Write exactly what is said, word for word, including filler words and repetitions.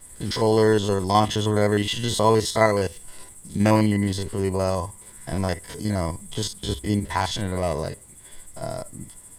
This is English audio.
controllers or launchers or whatever, you should just always start with knowing your music really well and like, you know, just just being passionate about like uh